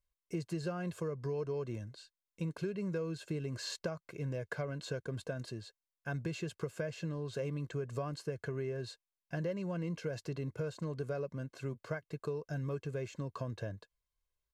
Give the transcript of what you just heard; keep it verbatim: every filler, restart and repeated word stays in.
is designed for a broad audience, including those feeling stuck in their current circumstances, ambitious professionals aiming to advance their careers, and anyone interested in personal development through practical and motivational content.